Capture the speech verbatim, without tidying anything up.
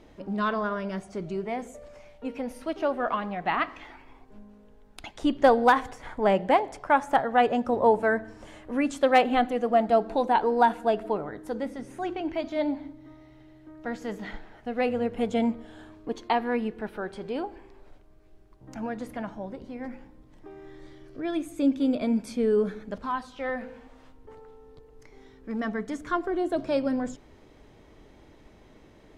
not allowing us to do this, you can switch over on your back. Keep the left leg bent, cross that right ankle over, reach the right hand through the window, pull that left leg forward. So this is sleeping pigeon versus the regular pigeon, whichever you prefer to do. And we're just gonna hold it here, really sinking into the posture. Remember, discomfort is okay when we're